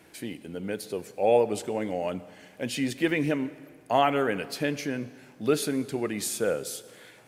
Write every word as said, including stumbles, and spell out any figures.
feet in the midst of all that was going on, and she's giving him honor and attention, listening to what he says.